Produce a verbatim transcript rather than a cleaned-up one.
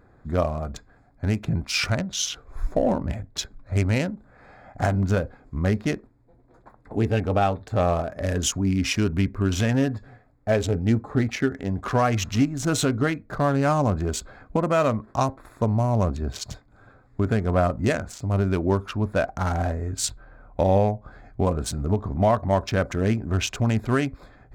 God, and He can transform it. Amen? And uh, make it, we think about uh, as we should be presented as a new creature in Christ Jesus, a great cardiologist. What about an ophthalmologist? We think about, yes, somebody that works with the eyes. All, well, it's in the book of Mark, Mark chapter eight, verse twenty-three.